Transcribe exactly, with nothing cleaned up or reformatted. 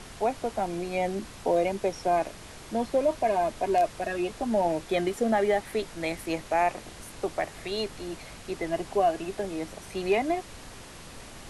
puesto también poder empezar, no solo para, para, para vivir como quien dice una vida fitness y estar super fit y, y tener cuadritos y eso. Si vienes